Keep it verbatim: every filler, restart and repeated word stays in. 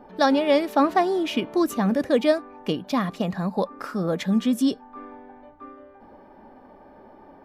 老年人防范意识不强的特征给诈骗团伙可乘之机。